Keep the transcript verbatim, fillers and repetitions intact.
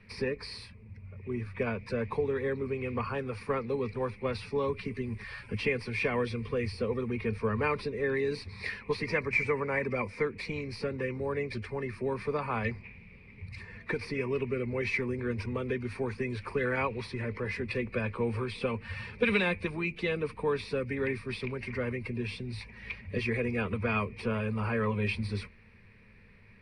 six. We've got uh, colder air moving in behind the front, though, with northwest flow, keeping a chance of showers in place uh, over the weekend for our mountain areas. We'll see temperatures overnight about thirteen Sunday morning to twenty-four for the high. Could see a little bit of moisture linger into Monday before things clear out. We'll see high pressure take back over. So a bit of an active weekend. Of course, uh, be ready for some winter driving conditions as you're heading out and about uh, in the higher elevations this week.